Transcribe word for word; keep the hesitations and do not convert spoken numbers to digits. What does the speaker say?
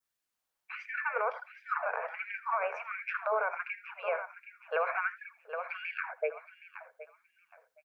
احنا ما نقعدش نسمع بقى زي ما هم عايزين، مش هندور على مكان نبيع. لو احنا مثلا لو احنا